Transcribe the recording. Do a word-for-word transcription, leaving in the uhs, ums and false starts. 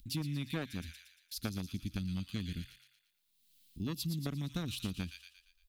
«Тинный катер», — сказал капитан МакЭллерот. Лоцман бормотал что-то.